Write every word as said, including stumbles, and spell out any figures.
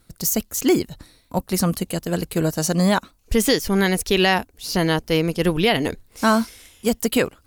ett sexliv och liksom tycker att det är väldigt kul att testa nya. Precis, hon och hennes kille känner att det är mycket roligare nu. Ja, jättekul.